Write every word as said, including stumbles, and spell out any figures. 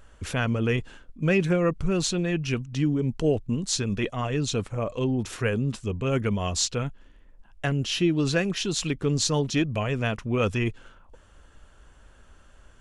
family made her a personage of due importance in the eyes of her old friend the burgomaster, and she was anxiously consulted by that worthy